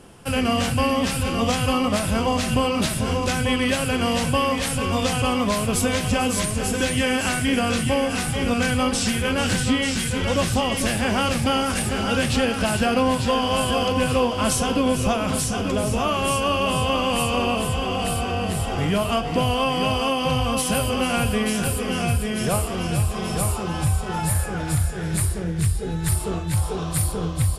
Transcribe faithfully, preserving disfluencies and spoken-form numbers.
امیر المومنین شیر نخشی و فاتح هر مرد که قدر و قادر و اسد و فصل یا عباس ابن علی یا